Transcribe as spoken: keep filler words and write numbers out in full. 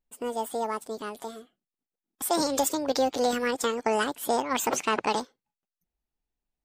इसमें जैसे ही आवाज़ निकालते हैं। ऐसे ही इंटरेस्टिंग वीडियो के लिए हमारे चैनल को लाइक, शेयर और सब्सक्राइब करें।